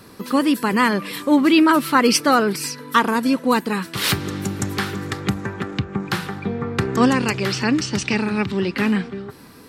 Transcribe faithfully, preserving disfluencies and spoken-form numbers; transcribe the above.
El Codi Penal. Obrim el Faristols a Ràdio quatre. Hola, Raquel Sans, Esquerra Republicana.